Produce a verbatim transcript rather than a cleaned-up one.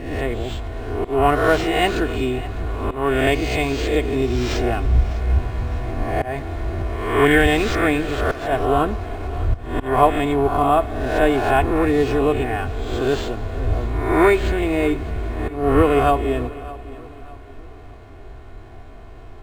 You want to press the Enter key in order to make a change to the E C M. Okay? When you're in any screen, just press F one. Your help menu will come up and tell you exactly what it is you're looking at. So this is a great tuning aid. It will really help you in